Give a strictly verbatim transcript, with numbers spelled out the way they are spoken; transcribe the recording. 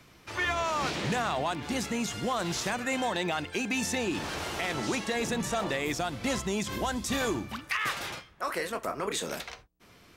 Now on Disney's One Saturday morning on A B C. And weekdays and Sundays on Disney's One two. Ah! Okay, it's no problem. Nobody saw that.